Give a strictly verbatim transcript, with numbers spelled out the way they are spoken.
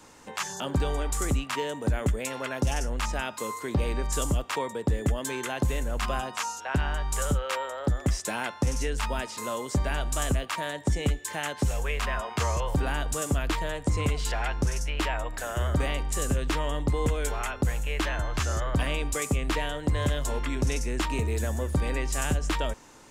I'm doing pretty good, but I ran when I got on top of creative to my core, but they want me locked in a box. Locked up. Stop and just watch low. Stop by the content cops. Slow it down, bro. Flop with my content. Shock with the outcome. Back to the drawing board. Why break it down some? I ain't breaking down none. Hope you niggas get it. I'ma finish how I start.